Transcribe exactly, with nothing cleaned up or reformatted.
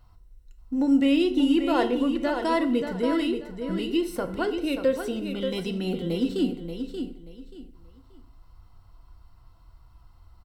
मुंबई गी बॉलीवुड दा घर मिथदे होई मिगी सफल थिएटर सीन मिलने दी मेद नेईं ही।